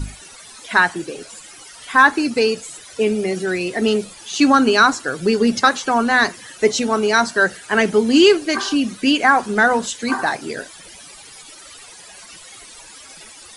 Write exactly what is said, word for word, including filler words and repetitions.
Kathy Bates. Kathy Bates in Misery. I mean, she won the Oscar. We we touched on that, that she won the Oscar. And I believe that she beat out Meryl Streep that year.